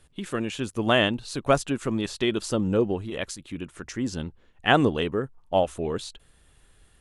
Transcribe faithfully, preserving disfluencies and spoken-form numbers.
He furnishes the land, sequestered from the estate of some noble he executed for treason, and the labor, all forced.